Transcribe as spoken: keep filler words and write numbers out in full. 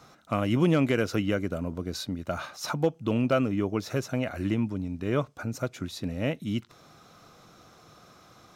아, 이분 연결해서 이야기 나눠보겠습니다. 사법농단 의혹을 세상에 알린 분인데요. 판사 출신의 이